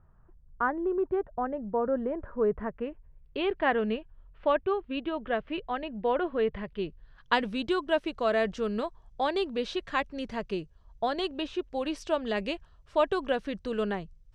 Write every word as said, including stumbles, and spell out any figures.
Unlimited অনেক বড় length হয়ে থাকে, এর কারণে ফটো ভিডিওগ্রাফি অনেক বড় হয়ে থাকে, আর ভিডিওগ্রাফি করার জন্য অনেক বেশি খাটনি থাকে, অনেক বেশি পরিশ্রম লাগে ফটোগ্রাফির তুলনায়।